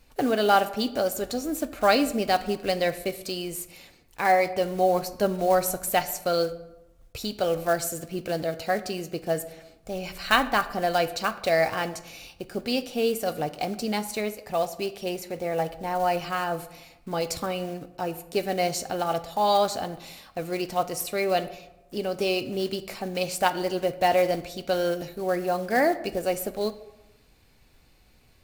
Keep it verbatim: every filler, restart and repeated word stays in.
And with a lot of people, so it doesn't surprise me that people in their fifties are the more the more successful people versus the people in their thirties, because they have had that kind of life chapter. And it could be a case of like empty nesters. It could also be a case where they're like, now I have my time, I've given it a lot of thought and I've really thought this through, and you know, they maybe commit that little bit better than people who are younger, because I suppose